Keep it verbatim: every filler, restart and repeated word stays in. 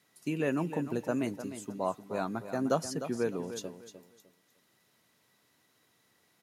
Stile non completamente in subacquea, ma che andasse più veloce.